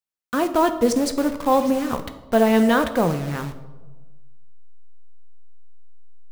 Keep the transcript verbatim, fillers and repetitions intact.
I thought business would have called me out, but I am not going now.